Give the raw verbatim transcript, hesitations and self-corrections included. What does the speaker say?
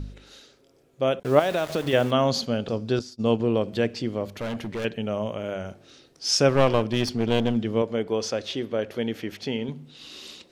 But right after the announcement of this noble objective of trying to get, you know, uh, several of these Millennium Development Goals achieved by twenty fifteen,